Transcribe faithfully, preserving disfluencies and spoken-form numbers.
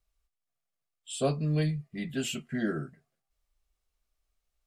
Suddenly he disappeared.